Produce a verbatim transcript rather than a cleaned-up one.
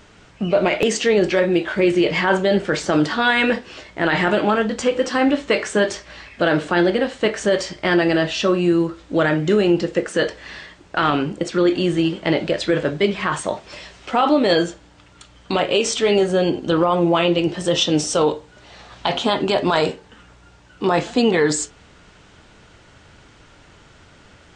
But my A string is driving me crazy. It has been for some time, and I haven't wanted to take the time to fix it, but I'm finally gonna fix it, and I'm gonna show you what I'm doing to fix it. Um, it's really easy, and it gets rid of a big hassle. Problem is, my A string is in the wrong winding position, so I can't get my, my fingers